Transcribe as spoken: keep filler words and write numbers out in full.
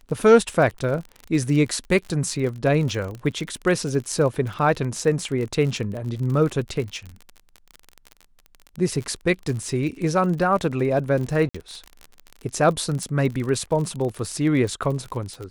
The first factor is the expectancy of danger, which expresses itself in heightened sensory attention and in motor tension. This expectancy is undoubtedly advantageous. Its absence may be responsible for serious consequences.